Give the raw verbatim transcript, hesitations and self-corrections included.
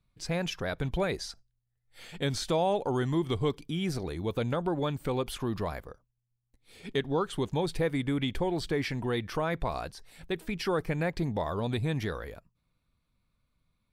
its hand strap in place. Install or remove the hook easily with a number one Phillips screwdriver. It works with most heavy-duty total station grade tripods that feature a connecting bar on the hinge area.